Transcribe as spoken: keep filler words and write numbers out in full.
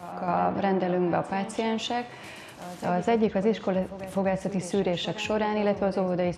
rendelünk be a páciensek. Az egyik az iskolafogászati szűrések során, illetve az óvodai